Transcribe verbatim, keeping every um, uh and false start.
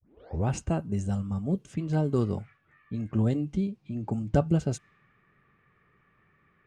Abasta des del mamut fins al dodo, incloent-hi incomptables espècies.